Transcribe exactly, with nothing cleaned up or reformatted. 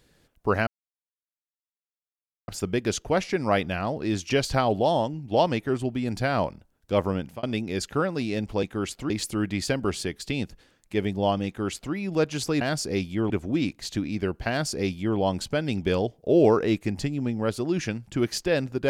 Perhaps the biggest question right now is just how long lawmakers will be in town. Government funding is currently in place through December sixteenth, giving lawmakers three legislative pass a year of weeks to either pass a year-long spending bill or a continuing resolution to extend the debt.